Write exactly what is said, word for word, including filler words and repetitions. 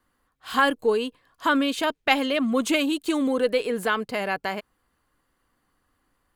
ہر کوئی ہمیشہ پہلے مجھے ہی کیوں مورد الزام ٹھہراتا ہے؟